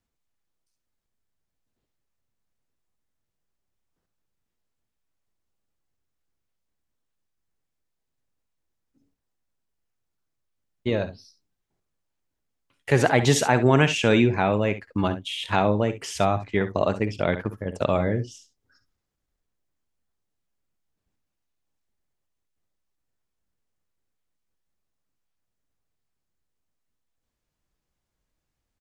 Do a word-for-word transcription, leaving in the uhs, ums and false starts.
Yes. Because I just I want to show you how like much how like soft your politics are compared to ours.